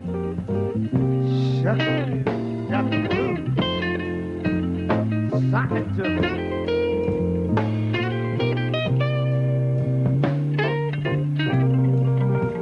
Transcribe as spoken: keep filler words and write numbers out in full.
Shuckle got the blues. Sock it to me.